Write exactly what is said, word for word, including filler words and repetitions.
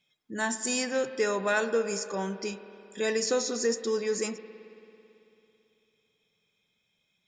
Nacido Teobaldo Visconti, realizó sus estudios en